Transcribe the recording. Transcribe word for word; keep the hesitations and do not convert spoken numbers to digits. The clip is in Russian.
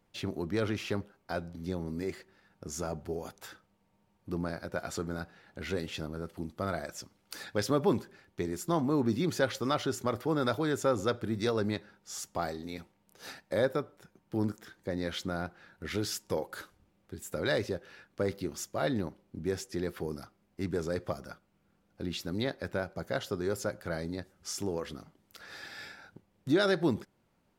убежищем от дневных забот. Думаю, это особенно женщинам этот пункт понравится. Восьмой пункт. Перед сном мы убедимся, что наши смартфоны находятся за пределами спальни. Этот пункт, конечно, жесток. Представляете, пойти в спальню без телефона и без айпада. Лично мне это пока что дается крайне сложно. Девятый пункт.